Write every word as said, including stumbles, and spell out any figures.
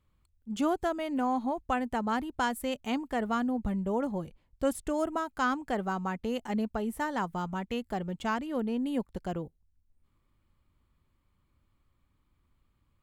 જો તમે ન હો પણ તમારી પાસે એમ કરવાનું ભંડોળ હોય તો સ્ટોરમાં કામ કરવા માટે અને પૈસા લાવવા માટે કર્મચારીઓને નિયુક્ત કરો.